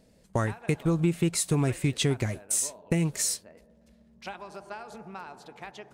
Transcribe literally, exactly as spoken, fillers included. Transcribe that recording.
part, it will be fixed to my future guides. Thanks. Travels a thousand miles to catch a